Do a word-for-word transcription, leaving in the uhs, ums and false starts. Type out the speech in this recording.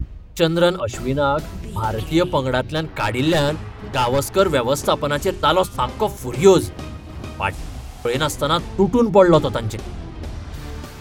चंद्रन अश्विनाक भारतीय पंगडांतल्यान काडिल्ल्यान गावस्कर वेवस्थापनाचेर जालो सामको फुर्योज. फाटीं पळयनासतना तुटून पडलो तो तांचे